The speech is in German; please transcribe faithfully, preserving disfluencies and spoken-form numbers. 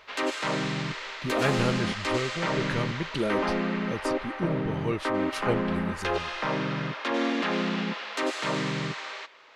Die einheimischen Völker bekamen Mitleid, als sie die unbeholfenen Fremdlinge sahen.